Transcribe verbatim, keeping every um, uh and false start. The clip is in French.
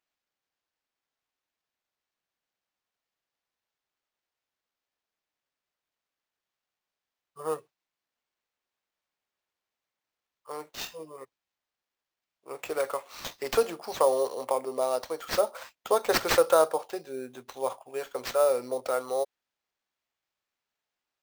Mhm. Ok. Ok, d'accord. Et toi, du coup, enfin, on, on parle de marathon et tout ça. Toi, qu'est-ce que ça t'a apporté de, de pouvoir courir comme ça, euh, mentalement?